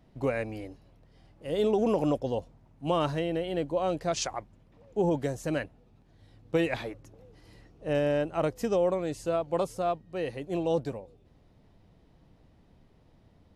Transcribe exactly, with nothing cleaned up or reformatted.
go'aamiyeen in lagu noqnoqdo ma ahayna inay go'aanka shacab u hoggaansamaan bay ahayd aragtida odhanaysa barasaab bay ahayd in loo diro